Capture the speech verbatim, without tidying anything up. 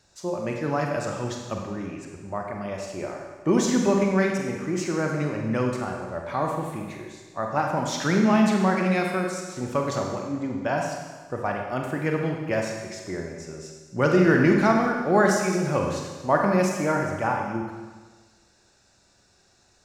So make your life as a host a breeze with MarketMySTR. Boost your booking rates and increase your revenue in no time with our powerful features. Our platform streamlines your marketing efforts so you can focus on what you do best, providing unforgettable guest experiences. Whether you're a newcomer or a seasoned host, MarketMySTR has got you